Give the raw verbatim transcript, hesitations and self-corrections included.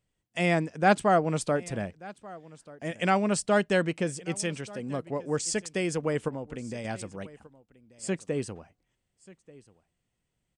And that's where I want to start and today. That's where I want to start. And, and I want to start there because and it's interesting. Look, we're, we're six days away from opening day as of right now. Six days away. Six days away.